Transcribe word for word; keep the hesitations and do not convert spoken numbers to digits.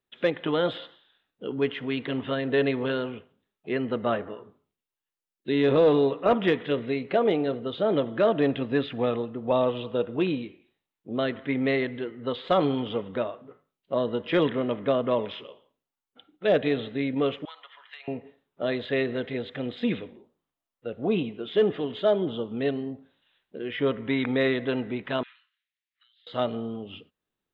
Speak to us, which we can find anywhere in the Bible. The whole object of the coming of the Son of God into this world was that we might be made the sons of God, or the children of God also. That is the most wonderful thing, I say, that is conceivable, that we, the sinful sons of men, should be made and become sons